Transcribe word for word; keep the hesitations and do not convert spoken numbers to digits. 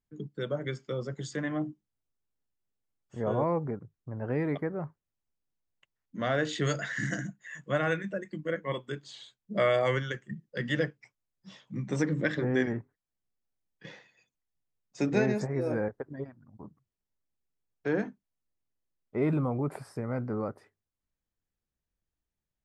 كنت بحجز تذاكر سينما. يا ف راجل من غيري كده. معلش بقى. ما انا رنيت عليك امبارح ما ردتش، اعمل لك ايه؟ اجي لك؟ انت ساكن في اخر الدنيا. ايه؟ صدقني ايه يا تحجز اسطى. فيلم ايه اللي موجود؟ ايه؟ ايه اللي موجود في السينمات دلوقتي؟